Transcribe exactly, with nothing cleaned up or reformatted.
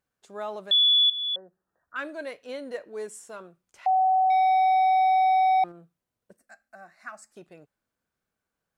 relevant. I'm going to end it with some uh, uh, housekeeping.